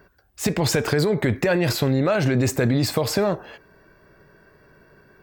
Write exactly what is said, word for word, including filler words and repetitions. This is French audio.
C'est pour cette raison que ternir son image le déstabilise forcément.